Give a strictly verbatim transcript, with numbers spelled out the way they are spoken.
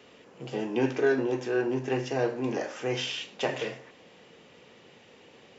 okay neutral neutral neutral child mean like fresh child